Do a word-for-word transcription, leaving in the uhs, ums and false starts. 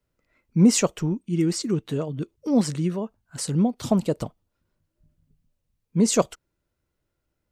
Mais surtout, il est aussi l'auteur de onze livres à seulement trente-quatre ans. Mais surtout,